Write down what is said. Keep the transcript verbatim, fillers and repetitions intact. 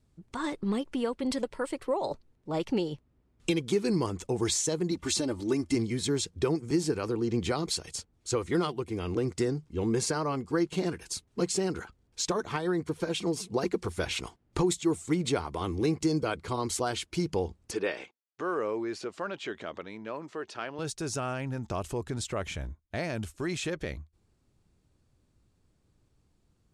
but might be open to the perfect role, like me. In a given month, over seventy percent of LinkedIn users don't visit other leading job sites. So if you're not looking on LinkedIn, you'll miss out on great candidates like Sandra. Start hiring professionals like a professional. Post your free job on linkedin dot com slash people today. Burrow is a furniture company known for timeless design and thoughtful construction and free shipping.